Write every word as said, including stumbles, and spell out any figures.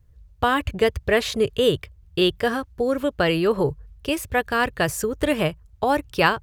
पाठगत प्रश्न एक एकः पूर्वपरयोः किस प्रकार का सूत्र है और क्या